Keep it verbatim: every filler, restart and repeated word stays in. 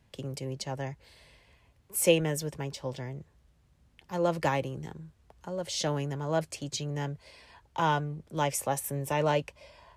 talking to each other. Same as with my children. I love guiding them. I love showing them. I love teaching them um, life's lessons. I like